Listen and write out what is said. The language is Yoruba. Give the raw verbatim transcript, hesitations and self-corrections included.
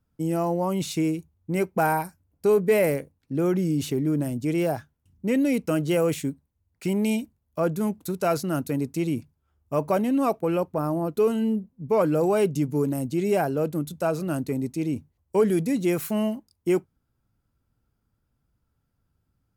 èèyàn wọn ń ṣe nípa tó bẹ́ẹ̀ lórí ìṣèlú Nàìjíríà. Nínú ìtànjẹ oṣù kínní ọdún two thousand twenty-three, ọ̀kan nínú ọ̀pọ̀lọpọ̀ àwọn tó ń bọ̀ lọ́wọ́ ìdìbò Nàìjíríà lọ́dún two thousand twenty-three, olùdíje fún ipò